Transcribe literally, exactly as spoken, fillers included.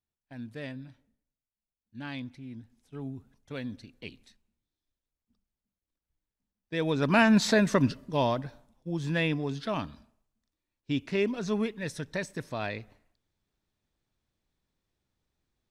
and then nineteen through twenty-eight. There was a man sent from God whose name was John. He came as a witness to testify